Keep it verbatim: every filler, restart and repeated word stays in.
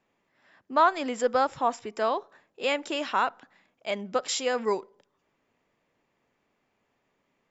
Mount Elizabeth Hospital A M K Hub and Berkshire Road